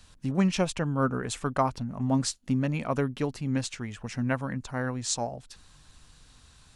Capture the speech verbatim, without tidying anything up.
The Winchester murder is forgotten amongst the many other guilty mysteries which are never entirely solved.